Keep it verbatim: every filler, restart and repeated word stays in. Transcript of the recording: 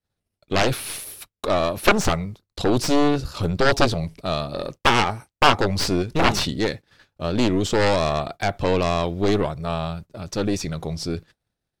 来呃分散投资很多这种呃大大公司、大企业，呃，例如说呃 Apple 啦、微软啦，呃这类型的公司。